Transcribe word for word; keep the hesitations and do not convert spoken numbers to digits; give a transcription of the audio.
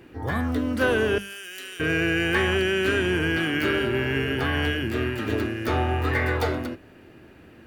One day